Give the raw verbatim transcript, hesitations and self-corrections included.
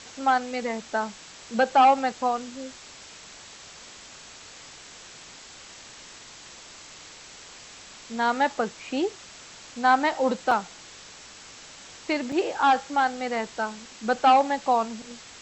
आसमान में रहता। बताओ मैं कौन हूँ? ना मैं पक्षी, ना मैं उड़ता, फिर भी आसमान में रहता। बताओ मैं कौन हूँ?